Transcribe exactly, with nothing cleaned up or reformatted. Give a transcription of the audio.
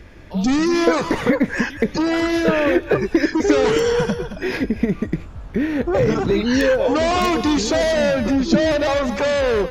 Oh. Damn! Damn! So... Hey, no, Deshaun! Deshaun, that was good!